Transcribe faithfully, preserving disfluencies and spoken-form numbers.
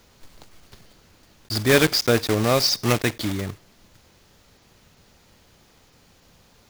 Сбер, кстати, у нас на такие.